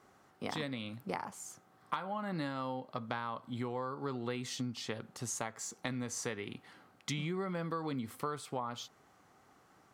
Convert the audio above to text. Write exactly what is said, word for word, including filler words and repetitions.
Yeah. Jenny. Yes. I want to know about your relationship to Sex and the City. Do you remember when you first watched